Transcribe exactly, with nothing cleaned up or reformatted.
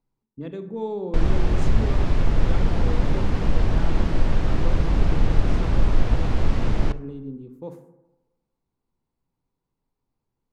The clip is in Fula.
ñade goo leydi ndi fof